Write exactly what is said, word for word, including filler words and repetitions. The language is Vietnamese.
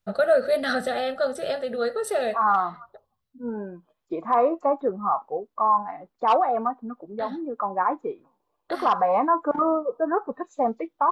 Có có lời khuyên nào cho em không chứ em thấy đuối quá trời. À, ừm, chị thấy cái trường hợp của con à, cháu em á thì nó cũng giống như con gái chị. Tức là bé nó cứ nó rất là thích xem TikTok